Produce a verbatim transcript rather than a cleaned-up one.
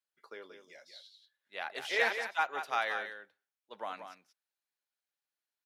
Clearly, yes. Yeah, if Shaq got retired, LeBron's